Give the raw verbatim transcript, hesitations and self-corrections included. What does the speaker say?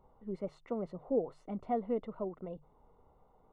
who's as strong as a horse, and tell her to hold me.